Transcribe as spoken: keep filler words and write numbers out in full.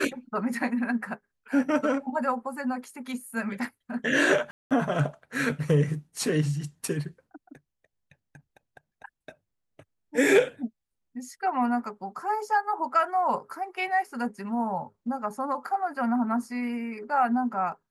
みたいな、なんか、ここまで起こせるのは奇跡っす、みたいな。めっちゃいじってる。でしかもなんかこう、会社の他の関係ない人たちも、なんかその彼女の話が、なんか、